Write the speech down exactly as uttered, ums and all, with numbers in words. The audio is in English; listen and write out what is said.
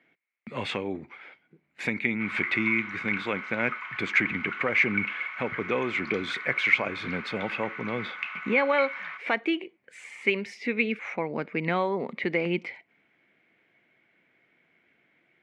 Also, thinking, fatigue, things like that. Does treating depression help with those, or does exercise in itself help with those? Yeah, well, fatigue seems to be, for what we know to date,